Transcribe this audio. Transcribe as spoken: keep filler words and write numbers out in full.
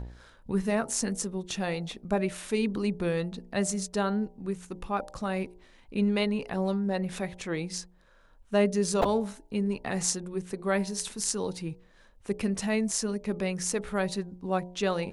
without sensible change, but if feebly burned, as is done with the pipe clay in many alum manufactories, they dissolve in the acid with the greatest facility, the contained silica being separated like jelly